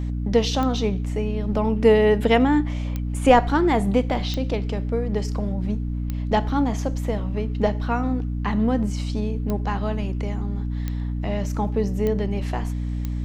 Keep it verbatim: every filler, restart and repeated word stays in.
de changer le tir. Donc, de vraiment, c'est apprendre à se détacher quelque peu de ce qu'on vit, d'apprendre à s'observer, puis d'apprendre à modifier nos paroles internes, euh, ce qu'on peut se dire de néfaste.